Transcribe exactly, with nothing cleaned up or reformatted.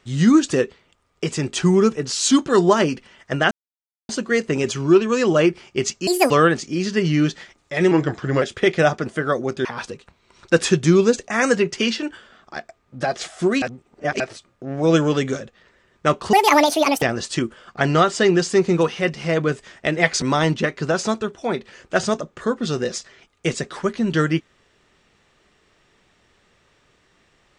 used it, it's intuitive, it's super light, and that's a great thing. It's really, really light, it's easy to learn, it's easy to use. Anyone can pretty much pick it up and figure out what they're fantastic. The to-do list and the dictation, I, that's free. That's really, really good. Now, clearly, I want to make sure you understand this too. I'm not saying this thing can go head-to-head with an X MindJet, because that's not their point. That's not the purpose of this. It's a quick and dirty